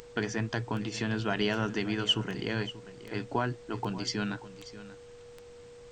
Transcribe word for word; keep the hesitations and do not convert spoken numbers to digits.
presenta condiciones variadas debido a su relieve, el cual lo condiciona.